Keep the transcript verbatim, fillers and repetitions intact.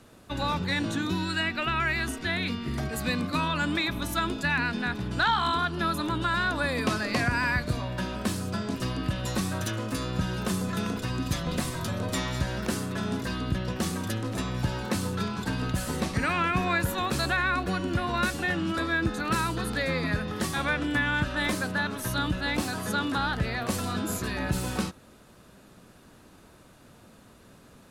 Walk into that glorious day. It's been calling me for some time now. Lord knows I'm on my way. Well, here I go. You know, I always thought that I wouldn't know I'd been living till I was dead. But now I think that that was something that somebody else once said.